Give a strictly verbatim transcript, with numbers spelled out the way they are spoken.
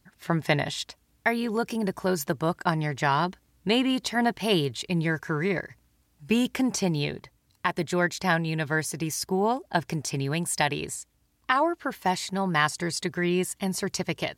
from finished. Are you looking to close the book on your job? Maybe turn a page in your career? Be continued at the Georgetown University School of Continuing Studies. Our professional master's degrees and certificates